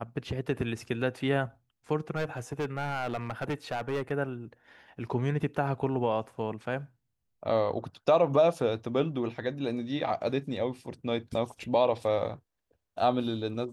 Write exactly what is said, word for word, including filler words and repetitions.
حبيتش حتة السكيلات فيها. فورتنايت حسيت انها لما خدت شعبية كده ال- الكوميونتي بتاعها كله بقى اطفال، فاهم؟ آه وكنت بتعرف بقى في تبيلد والحاجات دي، لان دي عقدتني قوي في فورتنايت. انا ما كنتش بعرف آه، اعمل اللي الناس